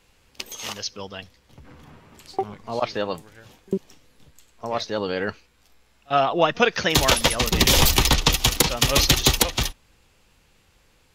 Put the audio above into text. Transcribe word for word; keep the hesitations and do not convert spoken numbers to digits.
in this building. So I'll watch the elevator. I'll watch the elevator. Uh, well, I put a claymore in the elevator, so I'm mostly just. Oh.